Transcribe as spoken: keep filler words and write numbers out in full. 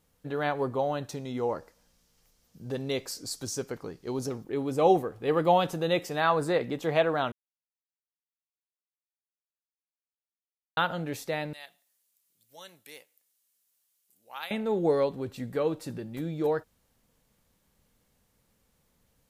Durant were going to New York, the Knicks specifically. It was a, it was over. They were going to the Knicks, and that was it. Get your head around it. Not understand that one bit. Why in the world would you go to the New York